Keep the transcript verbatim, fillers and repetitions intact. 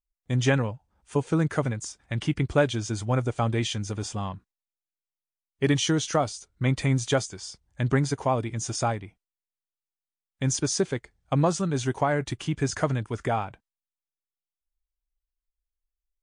In general, fulfilling covenants and keeping pledges is one of the foundations of Islam. It ensures trust, maintains justice, and brings equality in society. In specific, a Muslim is required to keep his covenant with God.